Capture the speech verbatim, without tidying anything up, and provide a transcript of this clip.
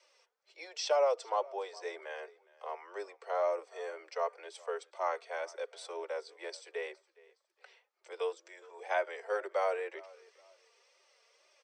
Huge shout out to my boy Zay, man. I'm really proud of him dropping his first podcast episode as of yesterday. For those of you who haven't heard about it or